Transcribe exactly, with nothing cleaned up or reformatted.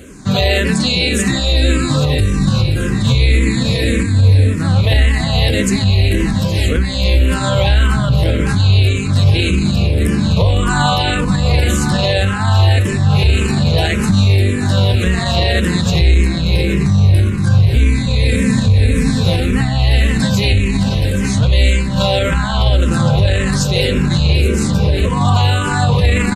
Manatees do when you do. Manatees swimming around from key to key. Oh, how I wish that I could be like you, the manatee. You, the manatee, swimming around the West Indies. Oh,